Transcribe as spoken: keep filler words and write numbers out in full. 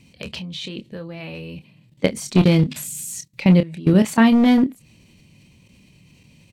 It can shape the way that students kind of view assignments.